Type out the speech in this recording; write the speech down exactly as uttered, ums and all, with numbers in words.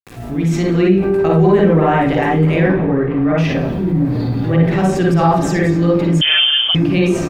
Recently, a woman arrived at an airport in Russia. When customs officers looked in her case,